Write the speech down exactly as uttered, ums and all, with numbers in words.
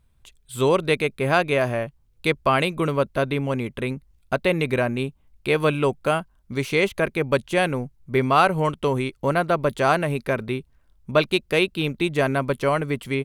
'ਚ ਜ਼ੋਰ ਦੇ ਕੇ ਕਿਹਾ ਗਿਆ ਹੈ ਕਿ ਪਾਣੀ ਗੁਣਵੱਤਾ ਦੀ ਮੋਨੀਟਰਿੰਗ ਅਤੇ ਨਿਗਰਾਨੀ ਕੇਵਲ ਲੋਕਾਂ, ਵਿਸ਼ੇਸ਼ ਕਰਕੇ ਬੱਚਿਆਂ ਨੂੰ ਬਿਮਾਰ ਹੋਣ ਤੋਂ ਹੀ ਉਨ੍ਹਾਂ ਦਾ ਬਚਾਅ ਨਹੀਂ ਕਰਦੀ, ਬਲਕਿ ਕਈ ਕੀਮਤੀ ਜਾਨਾਂ ਬਚਾਉਣ ਵਿੱਚ ਵੀ